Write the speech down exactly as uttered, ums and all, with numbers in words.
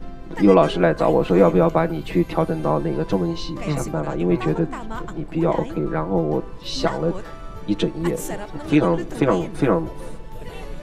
有老师来找我说要不要把你去调整到那个中文系，想办法，因为觉得你比较 OK。然后我想了一整夜，非常非常非常